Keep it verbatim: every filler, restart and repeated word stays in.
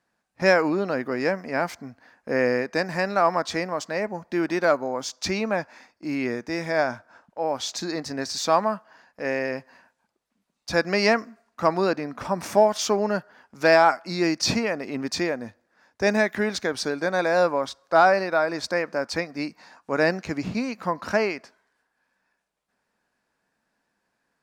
herude, når I går hjem i aften, øh, den handler om at tjene vores nabo. Det er jo det, der er vores tema i øh, det her års tid indtil næste sommer. Øh, tag den med hjem, kom ud af din komfortzone, vær irriterende inviterende. Den her køleskabsseddel, den er lavet af vores dejlige, dejlige stab, der er tænkt i, hvordan kan vi helt konkret